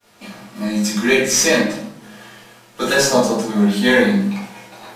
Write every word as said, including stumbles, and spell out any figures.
and it's a great scent. But that's not what we were hearing.